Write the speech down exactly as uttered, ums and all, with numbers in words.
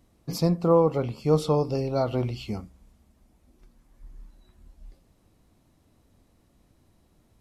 El centro religioso de la religión.